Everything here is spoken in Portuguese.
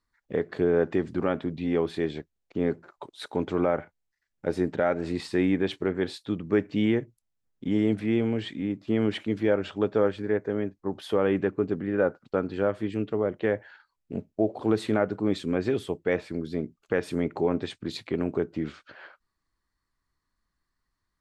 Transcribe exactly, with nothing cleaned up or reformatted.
é que teve durante o dia, ou seja, tinha que se controlar as entradas e saídas para ver se tudo batia, e enviamos e tínhamos que enviar os relatórios diretamente para o pessoal aí da contabilidade. Portanto, já fiz um trabalho que é um pouco relacionado com isso, mas eu sou péssimo em, péssimo em contas, por isso que eu nunca tive